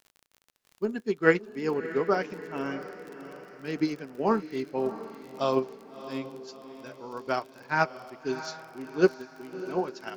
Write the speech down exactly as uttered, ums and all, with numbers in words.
Wouldn't it be great to be able to go back in time, uh, maybe even warn people of things that are about to happen because we lived it, we know it's happening.